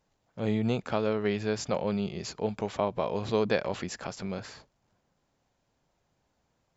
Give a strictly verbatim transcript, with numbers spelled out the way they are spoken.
a unique colour raises not only its own profile but also that of its customers